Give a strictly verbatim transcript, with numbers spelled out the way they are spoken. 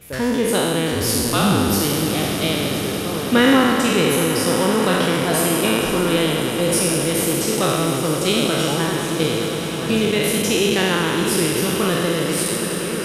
Maema Tibet so ono kwa campus ya Mfolo ya University kwa Bloemfontein kwa Johannesburg. University ita na isu yetu kuna television.